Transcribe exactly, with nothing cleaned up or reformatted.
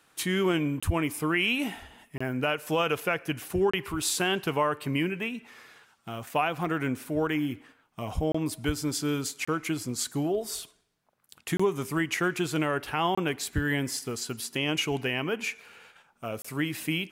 two and twenty-three, and that flood affected forty percent of our community, uh, five hundred forty uh, homes, businesses, churches, and schools. Two of the three churches in our town experienced uh, substantial damage. Uh, three feet